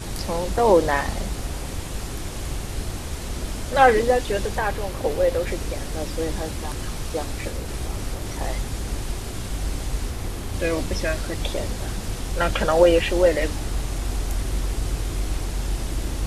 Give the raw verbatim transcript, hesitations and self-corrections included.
红豆奶，那人家觉得大众口味都是甜的，所以他加糖浆之类的，我猜。对，我不喜欢喝甜的，那可能我也是味蕾